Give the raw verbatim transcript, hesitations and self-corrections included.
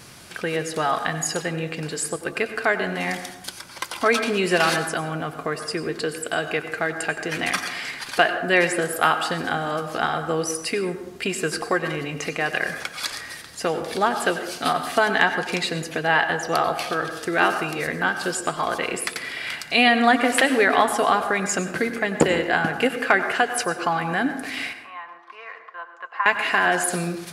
as well. And so then you can just slip a gift card in there, or you can use it on its own, of course, too, with just a gift card tucked in there. But there's this option of uh, those two pieces coordinating together. So lots of uh, fun applications for that as well for throughout the year, not just the holidays. And like I said, we're also offering some pre-printed uh, gift card cuts, we're calling them. And the, the pack has some